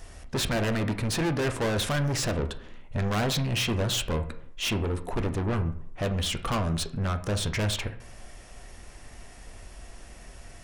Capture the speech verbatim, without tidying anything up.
This matter may be considered therefore as finally settled, and rising as she thus spoke, she would have quitted the room, had Mister Collins not thus addressed her.